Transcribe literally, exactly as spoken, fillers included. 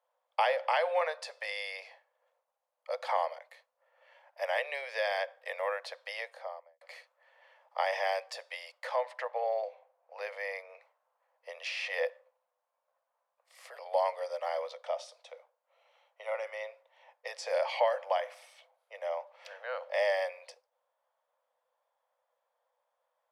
I I wanted to be a comic, and I knew that in order to be a comic, I had to be comfortable living in shit for longer than I was accustomed to. You know what I mean? It's a hard life, you know? I know. And